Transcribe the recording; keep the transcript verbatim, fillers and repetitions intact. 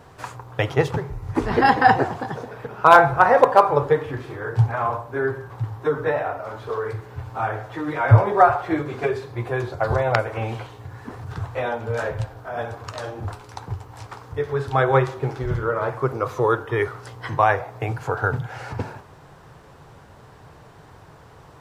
Make history. um, I have a couple of pictures here. Now, they're they're bad. I'm sorry. I two, I only brought two because because I ran out of ink, and uh, and, and it was my wife's computer, and I couldn't afford to buy ink for her.